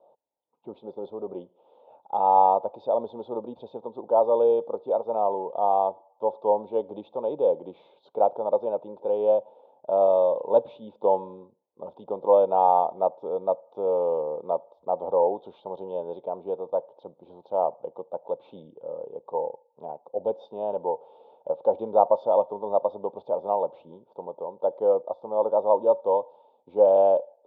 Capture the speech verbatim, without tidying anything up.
Už si myslím, že jsou dobrý. A taky si ale myslím, že jsou dobrý přesně v tom, co ukázali proti Arsenálu. A to v tom, že když to nejde, když zkrátka narazí na tým, který je uh, lepší v tom, v té kontrole na, nad, nad, nad, nad hrou, což samozřejmě neříkám, že je to tak, třeba, že jsou třeba jako tak lepší uh, jako nějak obecně, nebo v každém zápase, ale v tomto zápase byl prostě Arsenal lepší v tomhletom, tak uh, Aston Villa dokázala udělat to, že